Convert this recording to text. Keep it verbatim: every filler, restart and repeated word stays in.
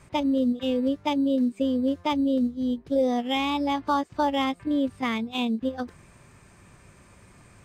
ตามิน เอ วิตามิน ซี วิตามิน อี เกลือแร่และฟอสฟอรัสมีสารแอนตี้ออก